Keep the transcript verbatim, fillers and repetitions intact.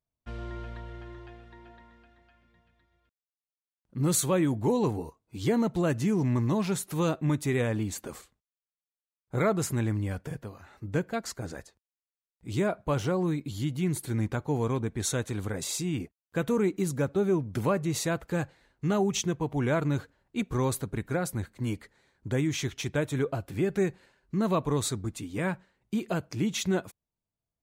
На свою голову я наплодил множество материалистов. Радостно ли мне от этого? Да как сказать. Я, пожалуй, единственный такого рода писатель в России, который изготовил два десятка научно-популярных и просто прекрасных книг, дающих читателю ответы на вопросы бытия и отлично